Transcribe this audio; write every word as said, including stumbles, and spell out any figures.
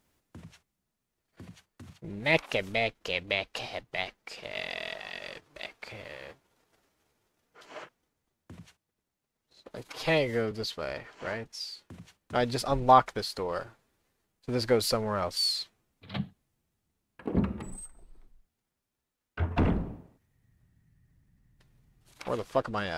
Becke, becke, becke, becke, becke. So I can't go this way, right? I just unlock this door. So this goes somewhere else. Where the fuck am I at?